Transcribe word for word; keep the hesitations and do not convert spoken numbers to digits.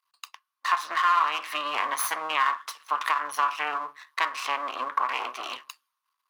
cadarnhau fi yn y syniad fod ganddo rhyw gynllun i'n gwireddu.